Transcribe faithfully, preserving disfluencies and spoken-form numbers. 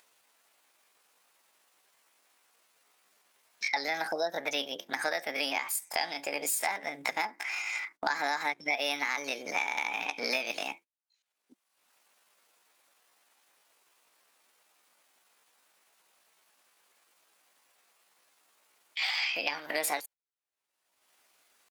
خلينا ناخدها تدريجي، ناخدها تدريجي احسن، فاهم؟ نبتدي بالسهل انت فاهم، واحدة واحدة كده ايه نعلي الليفل يعني. يا عم بس